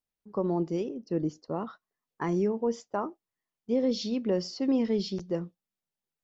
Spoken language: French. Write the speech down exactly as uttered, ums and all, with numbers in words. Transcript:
commandé de l'histoire, un aérostat dirigeable semi-rigide.